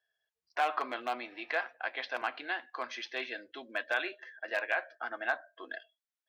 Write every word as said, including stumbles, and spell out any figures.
Tal com el nom indica, aquesta màquina consisteix en tub metàl·lic allargat anomenat túnel.